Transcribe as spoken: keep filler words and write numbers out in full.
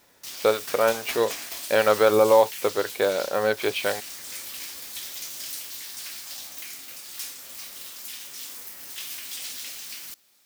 dal trancio è una bella lotta, perché a me piace anche.